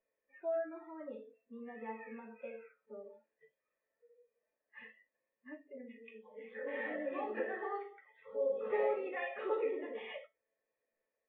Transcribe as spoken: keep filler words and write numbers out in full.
ホールの方にみんなで集まって、と、なんていうんですか、氷だ、氷だ。